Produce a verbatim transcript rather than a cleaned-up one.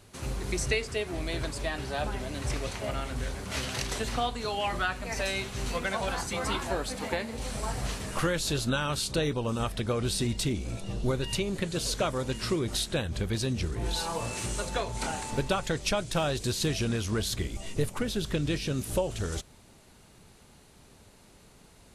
If he stays stable, we may even scan his abdomen and see what's going on in there. Just call the O R back and say, we're going to go to C T first, okay? Chris is now stable enough to go to C T, where the team can discover the true extent of his injuries. Let's go. But Doctor Chughtai's decision is risky. If Chris's condition falters,